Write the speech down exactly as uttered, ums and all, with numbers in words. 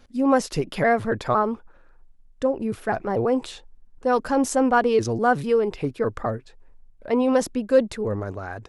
You must take care of her, Tom. Don't you fret, my wench. There'll come somebody as'll love you and take your part. And you must be good to her, my lad.